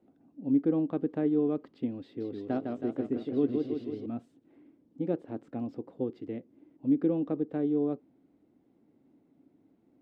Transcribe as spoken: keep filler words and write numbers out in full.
オミクロン株対応ワクチンを使用した追加接種を実施しています。にがつはつかの速報値で、オミクロン株対応ワクチン